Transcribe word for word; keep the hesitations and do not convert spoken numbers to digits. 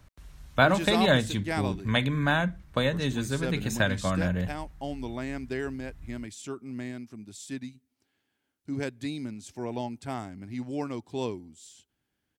برام خیلی عجیب بود. مگه مرد باید اجازه بده که سر کار نره؟